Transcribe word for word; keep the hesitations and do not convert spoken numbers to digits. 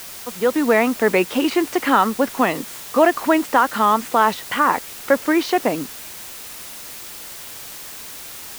you'll be wearing for vacations to come with Quince. Go to quince dot com slash pack for free shipping.